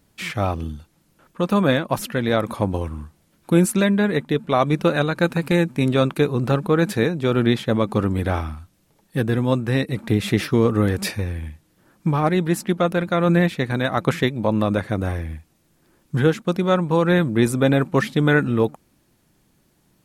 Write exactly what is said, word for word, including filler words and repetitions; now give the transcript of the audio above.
শাল। প্রথমে অস্ট্রেলিয়ার খবর। কুইন্সল্যান্ডের একটি প্লাবিত এলাকা থেকে তিনজনকে উদ্ধার করেছে জরুরি সেবাকর্মীরা। এদের মধ্যে একটি শিশুও রয়েছে। ভারী বৃষ্টিপাতের কারণে সেখানে আকস্মিক বন্যা দেখা দেয়। বৃহস্পতিবার ভোরে ব্রিসবেনের পশ্চিমের লোক